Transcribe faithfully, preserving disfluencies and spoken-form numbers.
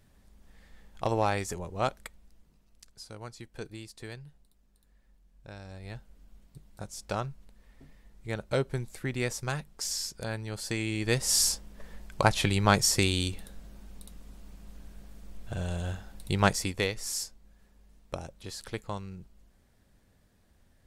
Otherwise it won't work. So once you've put these two in, uh, yeah, that's done. You're going to open three D S Max and you'll see this. Well, actually you might see uh, you might see this, but just click on